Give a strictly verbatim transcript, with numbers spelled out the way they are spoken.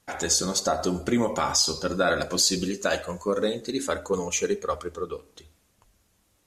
sono state un primo passo per dare la possibilità ai concorrenti di far conoscere i propri prodotti.